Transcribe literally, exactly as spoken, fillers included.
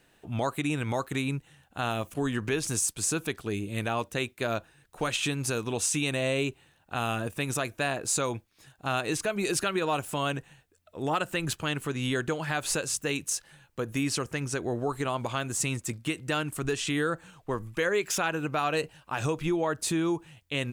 marketing and marketing uh, for your business specifically. And I'll take uh, questions, a little C and A, uh, things like that. So uh, it's gonna be it's gonna be a lot of fun. A lot of things planned for the year. Don't have set states, but these are things that we're working on behind the scenes to get done for this year. We're very excited about it. I hope you are too. And